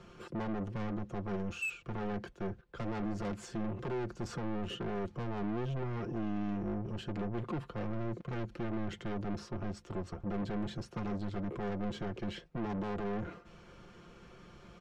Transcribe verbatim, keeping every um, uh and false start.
Mamy dwa gotowe już projekty kanalizacji. Projekty są już Pełna Niżna i osiedle Wilkówka, ale projektujemy jeszcze jeden w Suchej Strudze. Będziemy się starać, jeżeli pojawią się jakieś nabory